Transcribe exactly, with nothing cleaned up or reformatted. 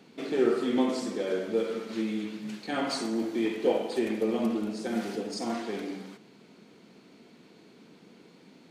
Clear a few months ago that the council would be adopting the London Standard on Cycling